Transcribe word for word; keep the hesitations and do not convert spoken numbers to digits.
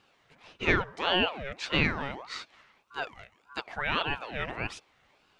Here, Dale, your challenge. The, the creator of the universe